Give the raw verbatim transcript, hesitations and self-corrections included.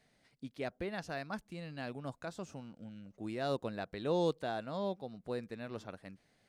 y que apenas además tienen en algunos casos un, un cuidado con la pelota, ¿no? Como pueden tener los argentinos.